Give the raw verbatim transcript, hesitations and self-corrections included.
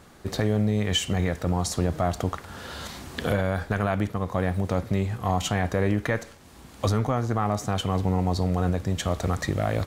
létrejönni, és megértem azt, hogy a pártok legalább itt meg akarják mutatni a saját erejüket. Az önkormányzati választáson azt gondolom azonban ennek nincs alternatívája.